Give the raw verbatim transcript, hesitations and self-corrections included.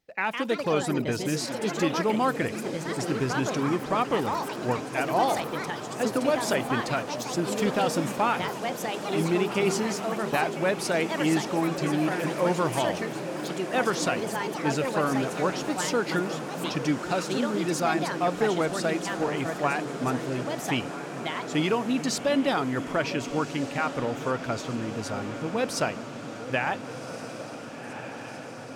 After they close on the business, is digital marketing? Is the business doing it properly or at all? Has the website been touched since two thousand five? In many cases, that website is going to need an overhaul. Eversight is a firm that works with searchers to do custom redesigns of their websites for a flat monthly fee. So you don't need to spend down your precious working capital for a custom redesign of the website. That